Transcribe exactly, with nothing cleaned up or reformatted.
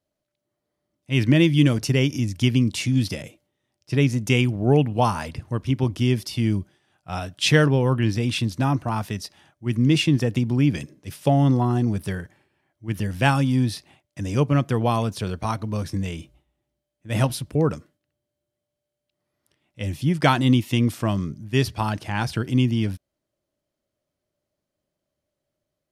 Hey, as many of you know, today is Giving Tuesday. Today's a day worldwide where people give to uh, charitable organizations, nonprofits, with missions that they believe in. They fall in line with their with their values, and they open up their wallets or their pocketbooks, and they they help support them. And if you've gotten anything from this podcast or any of the